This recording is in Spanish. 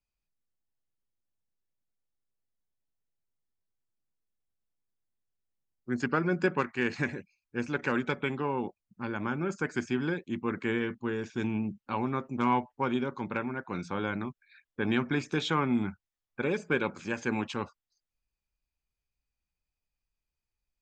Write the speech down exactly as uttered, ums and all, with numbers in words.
Principalmente porque es lo que ahorita tengo a la mano, está accesible y porque pues en- aún no, no he podido comprarme una consola, ¿no? Tenía un PlayStation tres pero pues ya hace mucho.